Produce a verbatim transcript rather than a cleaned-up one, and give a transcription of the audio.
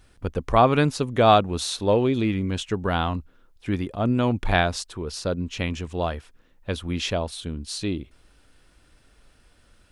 But the providence of God was slowly leading Mister Brown through the unknown paths to a sudden change of life, as we shall soon see.